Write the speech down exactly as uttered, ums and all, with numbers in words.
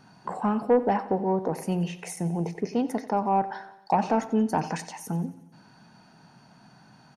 ухаанхуй байх бөгөөд улсын их гэсэн хүндэтгэлийн цолтойгоор гол ордон заларч асан.